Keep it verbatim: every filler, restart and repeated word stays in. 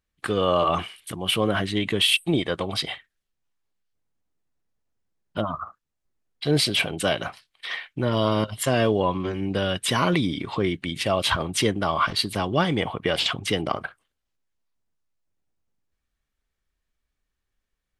一个怎么说呢？还是一个虚拟的东西啊，真实存在的。那在我们的家里会比较常见到，还是在外面会比较常见到呢？